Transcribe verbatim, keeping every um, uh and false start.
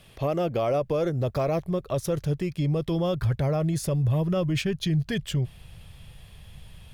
નફાના ગાળા પર નકારાત્મક અસર થતી કિંમતોમાં ઘટાડાની સંભાવના વિશે ચિંતિત છું.